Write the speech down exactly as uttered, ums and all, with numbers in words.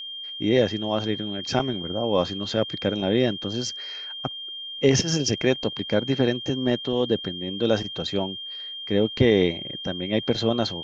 y eh, así no va a salir en un examen, ¿verdad? O así no se va a aplicar en la vida. Entonces, a- ese es el secreto, aplicar diferentes métodos dependiendo de la situación. Creo que también hay personas o